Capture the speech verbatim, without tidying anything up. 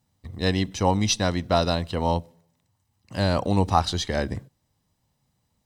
یعنی شما میشنوید بعدن که ما اونو پخشش کردیم.